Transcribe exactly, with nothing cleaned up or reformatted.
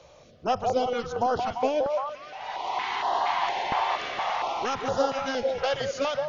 Representatives Marsha Fudge, Representative Betty Sutton,